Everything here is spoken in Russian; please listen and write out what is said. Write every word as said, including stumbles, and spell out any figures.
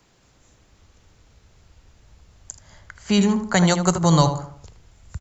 фильм конек горбунок